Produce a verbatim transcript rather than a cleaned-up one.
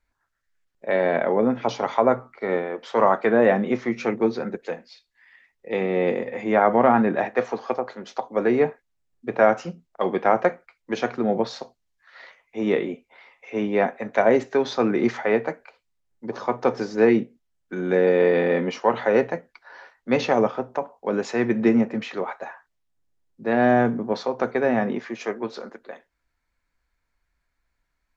آه، أولا هشرحها لك آه، بسرعة كده يعني إيه future goals and plans. آه، هي عبارة عن الأهداف والخطط المستقبلية بتاعتي أو بتاعتك بشكل مبسط. هي إيه؟ هي أنت عايز توصل لإيه في حياتك؟ بتخطط إزاي لمشوار حياتك؟ ماشي على خطة ولا سايب الدنيا تمشي لوحدها؟ ده ببساطة كده يعني إيه future goals and plans.